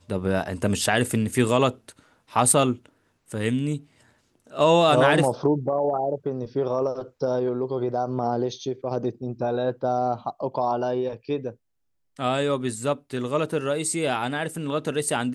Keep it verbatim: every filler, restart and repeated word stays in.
طب انت مش عارف ان في غلط حصل؟ فاهمني؟ اه انا اه عارف. المفروض بقى هو عارف ان في غلط، آه، يقول لكم يا جدعان معلش في واحد اتنين تلاتة حقكم عليا كده. ايوه بالظبط، الغلط الرئيسي انا عارف ان الغلط الرئيسي عند